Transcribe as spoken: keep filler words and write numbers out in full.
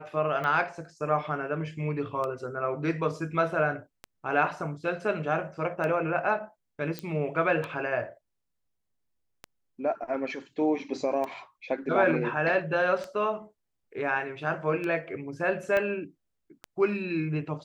اتفرج، انا عكسك الصراحه، انا ده مش في مودي خالص. انا لو جيت بصيت مثلا على احسن مسلسل، مش عارف اتفرجت عليه ولا لا، كان اسمه جبل الحلال. لا ما شفتوش بصراحة، مش هكدب جبل عليك. الحلال ده يا اسطى، يعني مش عارف اقول لك، مسلسل كل